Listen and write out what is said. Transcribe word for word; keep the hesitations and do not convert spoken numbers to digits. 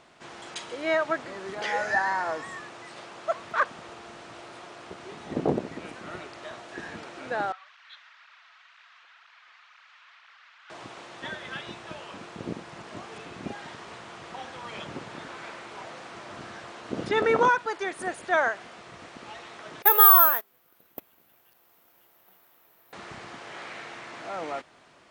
Yeah, we're good. Here we go, guys. No. Jerry, how you doing? Hold the rail. Jimmy, walk with your sister. Come on. Oh, my.